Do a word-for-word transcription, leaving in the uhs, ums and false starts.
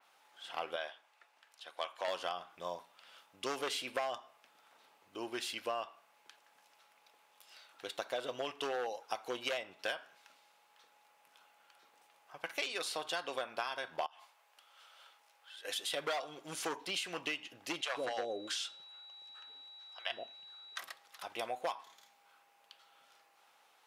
Salve, c'è qualcosa? No? Dove si va? Dove si va? Questa casa è molto accogliente. Ma perché io so già dove andare? Bah. Sembra un, un fortissimo déjà vu. Vabbè, apriamo qua.